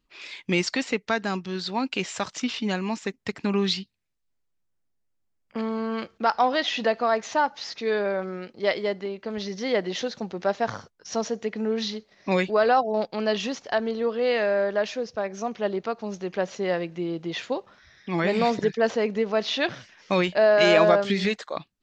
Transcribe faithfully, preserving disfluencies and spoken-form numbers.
Mais est-ce que c'est pas d'un besoin qu'est sortie finalement cette technologie? Hum, bah, en vrai, je suis d'accord avec ça, parce que euh, il y a, il y a des, comme j'ai dit, il y a des choses qu'on peut pas faire sans cette technologie. Oui, Ou alors, on, on a juste amélioré euh, la chose. Par exemple, à l'époque, on se déplaçait avec des, des chevaux. oui, Maintenant, on se déplace avec des voitures. oui. Et on va plus Euh, vite, quoi.